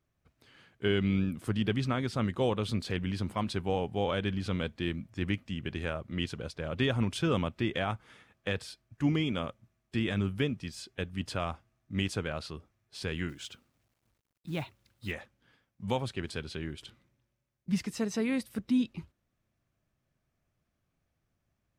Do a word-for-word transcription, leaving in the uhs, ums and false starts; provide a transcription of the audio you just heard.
Øhm, fordi da vi snakkede sammen i går, der sådan talte vi ligesom frem til, hvor, hvor er det ligesom, at det, det vigtige ved det her metaverse der. Og det, jeg har noteret mig, det er, at du mener, det er nødvendigt, at vi tager metaverset seriøst. Ja. Ja. Hvorfor skal vi tage det seriøst? Vi skal tage det seriøst, fordi